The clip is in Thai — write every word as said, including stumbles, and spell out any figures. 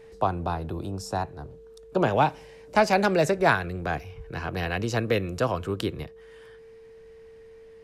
respond by doing Z นะก็หมายว่าถ้าฉันทำอะไรสักอย่างหนึ่งไปนะครับในฐานะที่ฉันเป็นเจ้าของธุรกิจเนี่ย